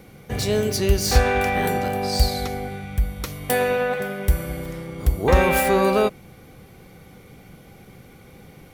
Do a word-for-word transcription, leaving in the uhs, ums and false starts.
Legends is endless. A world full of